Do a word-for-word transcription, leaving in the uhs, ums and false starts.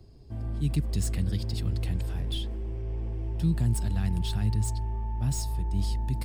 Hier gibt es kein richtig und kein falsch. Du ganz allein entscheidest, was für dich bequem